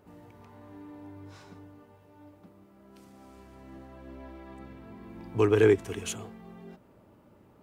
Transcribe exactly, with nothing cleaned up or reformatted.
Volveré victorioso.